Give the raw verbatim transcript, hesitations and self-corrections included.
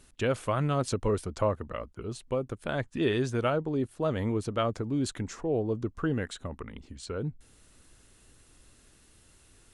Jeff, I'm not supposed to talk about this, but the fact is that I believe Fleming was about to lose control of the premix company, he said.